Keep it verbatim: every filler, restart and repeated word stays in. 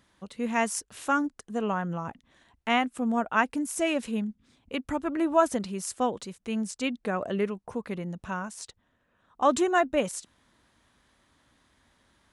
who has funked the limelight, and from what I can see of him, it probably wasn't his fault if things did go a little crooked in the past. I'll do my best.